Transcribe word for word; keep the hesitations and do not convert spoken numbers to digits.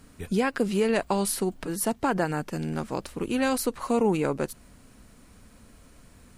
Jak wiele osób zapada na ten nowotwór? Ile osób choruje obecnie?